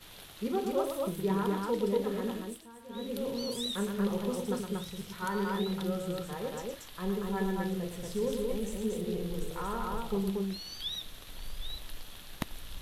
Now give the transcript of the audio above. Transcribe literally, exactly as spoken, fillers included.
Lieber Thorsten, wir haben turbulente Handelstage hinter uns. Anfang August macht noch die Panik an den Börsen breit, angefangen an den Rezessionsängsten in den U S A und